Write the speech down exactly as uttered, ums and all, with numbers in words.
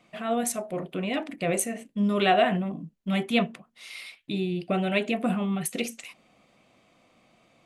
dejado esa oportunidad porque a veces no la dan, no, no hay tiempo. Y cuando no hay tiempo es aún más triste.